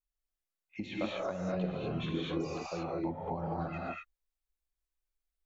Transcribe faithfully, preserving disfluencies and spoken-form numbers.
هیچ وقت سعی نکردم مثل لباس‌های با بار مرد